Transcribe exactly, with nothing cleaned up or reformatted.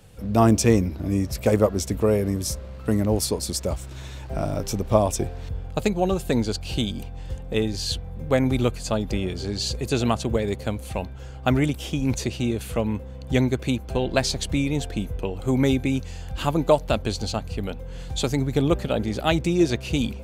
nineteen, and he gave up his degree and he was bringing all sorts of stuff uh, to the party. I think one of the things that's key is when we look at ideas is it doesn't matter where they come from. I'm really keen to hear from younger people, less experienced people who maybe haven't got that business acumen. So I think we can look at ideas. Ideas are key.